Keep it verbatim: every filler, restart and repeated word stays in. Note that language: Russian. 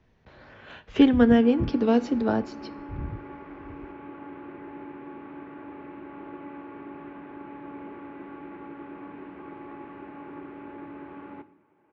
фильмы новинки двадцать двадцать